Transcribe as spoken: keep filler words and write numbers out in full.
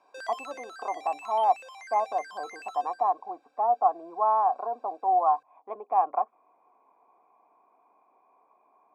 อธิบดีกรมการแพทย์ได้เปิดเผยถึงสถานการณ์โควิด สิบเก้า ตอนนี้ว่าเริ่มทรงตัวและมีการรักษา